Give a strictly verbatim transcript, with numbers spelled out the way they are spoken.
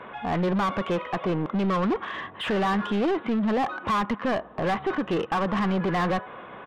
නිර්මාපකයෙක් අතින් නිම වුණු ශ්‍රී ලාංකීය සිංහල පාඨක රසකගේ අවධානය දිනාගත්